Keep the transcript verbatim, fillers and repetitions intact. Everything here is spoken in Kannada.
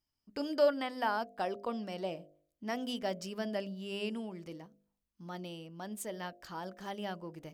ಕುಟುಂಬ್ದೋರ್ನೆಲ್ಲ ಕಳ್ಕೊಂಡ್ಮೇಲೆ ನಂಗೀಗ ಜೀವನ್ದಲ್ಲಿ ಏನೂ ಉಳ್ದಿಲ್ಲ. ಮನೆ, ಮನ್ಸೆಲ್ಲ ಖಾಲಿ ಖಾಲಿ ಆಗೋಗಿದೆ.